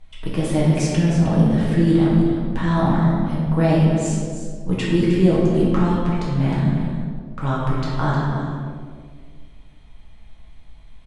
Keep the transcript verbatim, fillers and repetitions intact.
because they're external in the freedom, power, and grace which we feel to be proper to man, proper to us.